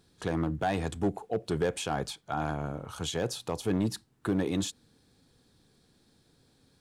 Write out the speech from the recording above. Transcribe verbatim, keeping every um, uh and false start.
disclaimer bij het boek op de website uh, gezet dat we niet kunnen instellen